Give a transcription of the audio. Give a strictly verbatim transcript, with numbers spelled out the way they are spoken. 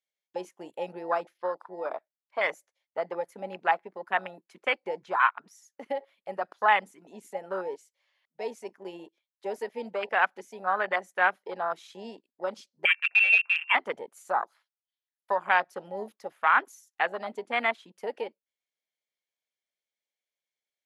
basically angry white folk who were pissed that there were too many black people coming to take their jobs in the plants in East Saint Louis. Basically, Josephine Baker, after seeing all of that stuff, you know, she, when she entered itself for her to move to France as an entertainer, she took it.